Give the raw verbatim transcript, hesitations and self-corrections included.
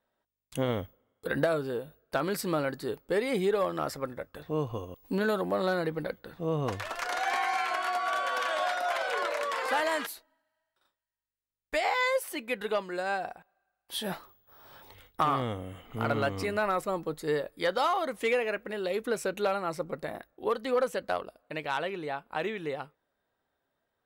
ரெண்டாவது தமிழ் சினிமாவில் நடிச்சு பெரிய ஹீரோன்னு ஆசைப்பட்டேன் டாக்டர். ஓஹோ. இன்னும் ரொம்ப நல்லா நடிப்பேன் டாக்டர். ஓஹோ. சைலன்ஸ். பேசிக்கிட்டு இருக்கோம்ல. அட லட்சியம் தான் நாசமாக போச்சு. ஏதோ ஒரு ஃபிகரை கரெக்ட் பண்ணி லைஃப்பில் செட்டில் ஆகணும்னு ஆசைப்பட்டேன். ஒருத்தி கூட செட் ஆகல. எனக்கு அழகு இல்லையா, அறிவு இல்லையா?